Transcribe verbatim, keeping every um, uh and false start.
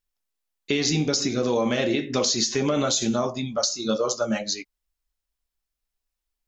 És investigador emèrit del Sistema Nacional d'Investigadors de Mèxic.